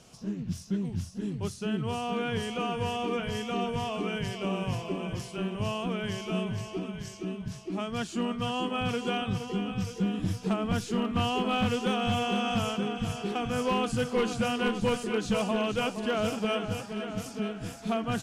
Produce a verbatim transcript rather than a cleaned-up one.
حسین واویلا واویلا واویلا حسین واویلا همشون نامردن همشون نامردن همه واسه کشتنت غسل شهادت کردن همه